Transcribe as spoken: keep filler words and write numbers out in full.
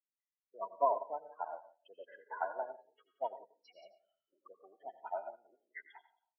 广告翻台指的是台湾挤出赵政以前五个独占台湾媒体市场，